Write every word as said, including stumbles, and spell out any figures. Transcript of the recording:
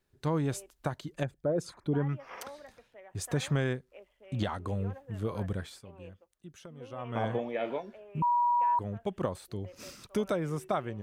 To jest taki F P S, w którym jesteśmy jagą, wyobraź sobie. I przemierzamy... Babą jagą? Jagą, po prostu. Tutaj zostawię